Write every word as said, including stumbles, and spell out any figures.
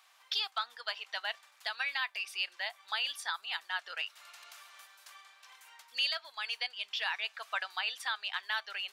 முக்கிய பங்கு வகித்தவர் தமிழ்நாட்டை சேர்ந்த மயில்சாமி அண்ணாதுரை. நிலவு மனிதன் என்று அழைக்கப்படும் மயில்சாமி அண்ணாதுரையின்